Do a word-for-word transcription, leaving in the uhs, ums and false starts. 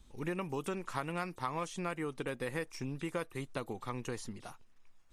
우리는 모든 가능한 방어 시나리오들에 대해 준비가 돼 있다고 강조했습니다.